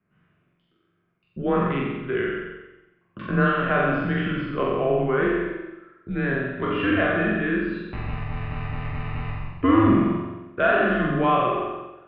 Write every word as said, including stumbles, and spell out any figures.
one eighth there. And then I'm going to have this, make sure this is up all the way. And then what should happen is, boom! That is your wobble.